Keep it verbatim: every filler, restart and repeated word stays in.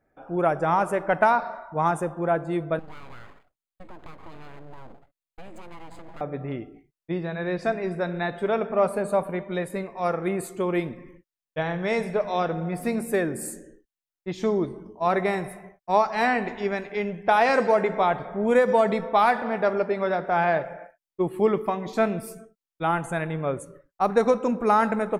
पूरा, जहां से कटा वहां से पूरा जीव बन विधि। Regeneration is the natural process of replacing और रीस्टोरिंग डैमेज्ड और मिसिंग सेल्स, टिश्यूज, ऑर्गन्स और and even entire body part, पूरे बॉडी पार्ट में डेवलपिंग हो जाता है to full functions plants and animals. अब देखो तुम प्लांट में तो